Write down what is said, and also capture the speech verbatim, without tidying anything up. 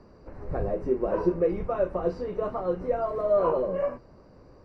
看来今晚是没办法睡个好觉了。